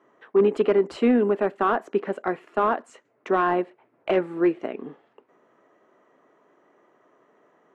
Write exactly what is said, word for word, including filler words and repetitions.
We need to get in tune with our thoughts because our thoughts drive everything.